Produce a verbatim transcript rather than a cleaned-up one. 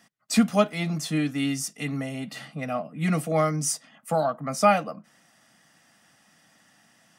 to put into these inmate, you know, uniforms for Arkham Asylum.